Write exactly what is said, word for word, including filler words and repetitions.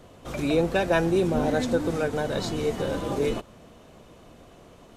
प्रियंका गांधी महाराष्ट्रातून लढणार अशी एक म्हणजे